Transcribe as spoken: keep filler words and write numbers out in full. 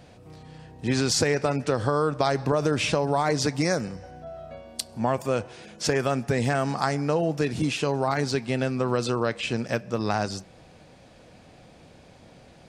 Jesus saith unto her, thy brother shall rise again. Martha saith unto him, I know that he shall rise again in the resurrection at the last